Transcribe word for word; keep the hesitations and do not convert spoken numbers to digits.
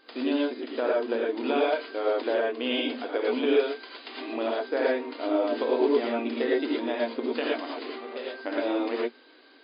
Sebenarnya secara bulan bulat, uh, bulan Mei akan mula melakukan uh, urus yang diintegrasi dengan kebutuhan kerana mereka